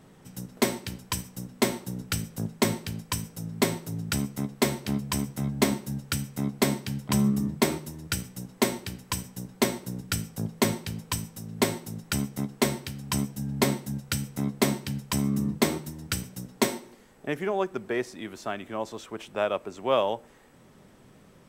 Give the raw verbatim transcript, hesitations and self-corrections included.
And if you don't like the bass that you've assigned, you can also switch that up as well.